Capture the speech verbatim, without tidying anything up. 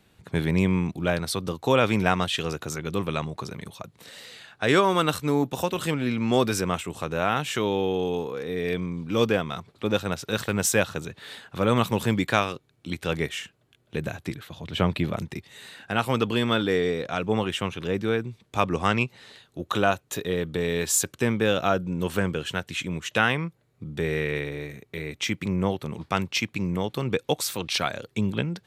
מבינים, אולי לנסות דרכו להבין למה השיר הזה כזה גדול ולמה הוא כזה מיוחד. היום אנחנו פחות הולכים ללמוד איזה משהו חדש, או אה, לא יודע מה, לא יודע איך, לנס, איך לנסח את זה, אבל היום אנחנו הולכים בעיקר להתרגש, לדעתי לפחות, לשם כיוונתי. אנחנו מדברים על אה, האלבום הראשון של רדיוהד, פבלו הני, הוא קלט אה, בספטמבר עד נובמבר שנת תשעים ושתיים, בצ'יפינג נורטון, אולפן צ'יפינג נורטון באוקספורדשייר, אינגלנד,